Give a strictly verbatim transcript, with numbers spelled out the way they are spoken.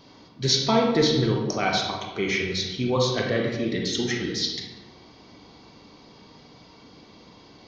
Despite his middle-class occupations, he was a dedicated socialist.